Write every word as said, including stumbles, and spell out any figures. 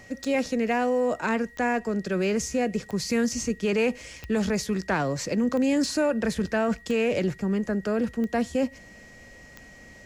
que ha generado harta controversia, discusión, si se quiere, los resultados. En un comienzo, resultados que en los que aumentan todos los puntajes